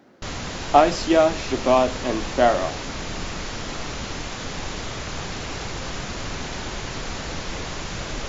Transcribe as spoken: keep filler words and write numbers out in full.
Aisha, Shabbat, and Farah.